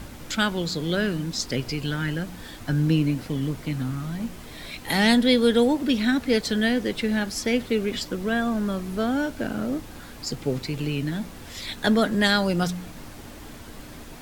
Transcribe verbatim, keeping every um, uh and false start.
Travels alone, stated Lila, a meaningful look in her eye. And we would all be happier to know that you have safely reached the realm of Virgo, supported Lena. But now we must